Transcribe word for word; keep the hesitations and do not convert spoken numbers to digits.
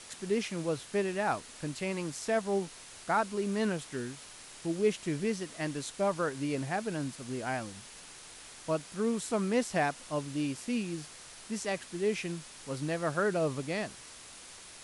expedition was fitted out, containing several godly ministers who wished to visit and discover the inhabitants of the island. But through some mishap of the seas, this expedition was never heard of again.